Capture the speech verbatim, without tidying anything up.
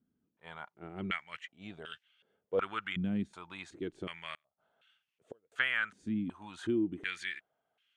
and I, I'm not much either. But it would be nice to at least get some uh, for the fans, see who's who, because it,